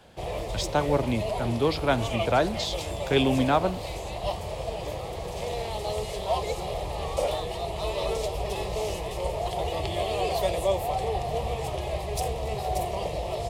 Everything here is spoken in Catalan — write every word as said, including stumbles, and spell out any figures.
Està guarnit amb dos grans vitralls que il·luminaven